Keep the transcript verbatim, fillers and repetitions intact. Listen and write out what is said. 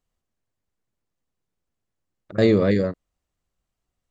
ايوه ايوه.